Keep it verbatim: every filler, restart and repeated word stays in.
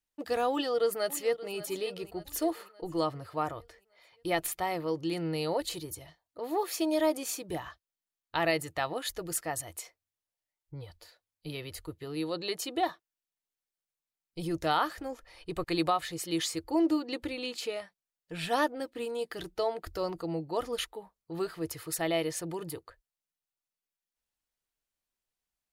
караулил разноцветные телеги купцов у главных ворот и отстаивал длинные очереди вовсе не ради себя, а ради того, чтобы сказать: «Нет, я ведь купил его для тебя». Юта ахнул и, поколебавшись лишь секунду для приличия, жадно приник ртом к тонкому горлышку, выхватив у Соляриса бурдюк.